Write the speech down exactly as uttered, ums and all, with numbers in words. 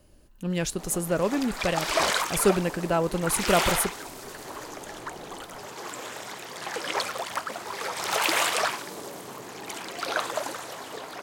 У меня что-то со здоровьем не в порядке. Особенно, когда вот она с утра просыпается.